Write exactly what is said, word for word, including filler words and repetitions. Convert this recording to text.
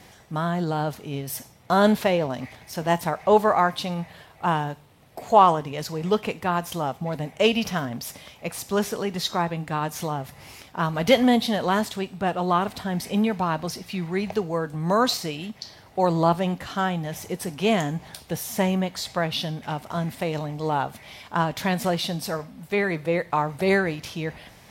My love is unfailing. So that's our overarching uh, quality as we look at God's love, more than eighty times explicitly describing God's love. Um, I didn't mention it last week, but a lot of times in your Bibles, if you read the word mercy or loving kindness, it's again the same expression of unfailing love. Uh, translations are very, very are varied here.